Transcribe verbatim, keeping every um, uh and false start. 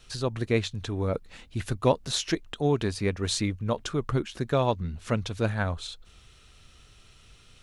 his obligation to work, he forgot the strict orders he had received not to approach the garden front of the house.